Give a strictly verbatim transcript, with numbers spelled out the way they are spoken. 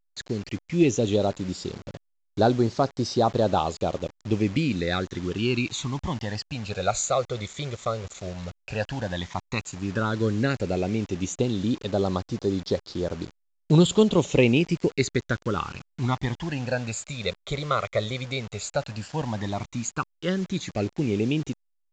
scontri più esagerati di sempre. L'albo infatti si apre ad Asgard, dove Bill e altri guerrieri sono pronti a respingere l'assalto di Fin Fang Foom, creatura dalle fattezze di drago nata dalla mente di Stan Lee e dalla matita di Jack Kirby. Uno scontro frenetico e spettacolare, un'apertura in grande stile che rimarca l'evidente stato di forma dell'artista e anticipa alcuni elementi